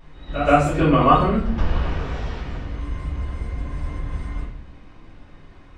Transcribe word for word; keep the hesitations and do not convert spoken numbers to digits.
Das können wir machen.